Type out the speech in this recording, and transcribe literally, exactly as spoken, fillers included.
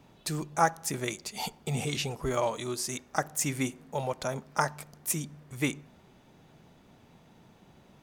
To activate in Haitian Creole, you will say activer. One more time, activer.